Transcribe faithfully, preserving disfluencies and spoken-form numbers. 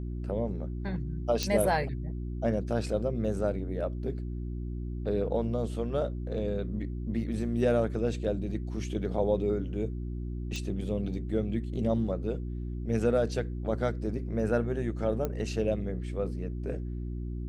Tamam mı? Hı hı. Taşlar, Mezar gibi. aynen taşlardan mezar gibi yaptık. Ee, ondan sonra e, bi- bi- bizim diğer arkadaş geldi, dedik kuş dedik havada öldü. İşte biz onu dedik gömdük, inanmadı. Mezarı açak bakak dedik. Mezar böyle yukarıdan eşelenmemiş vaziyette.